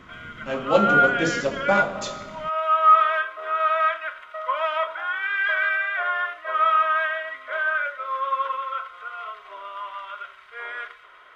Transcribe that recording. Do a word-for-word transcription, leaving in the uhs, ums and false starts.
I wonder what this is about.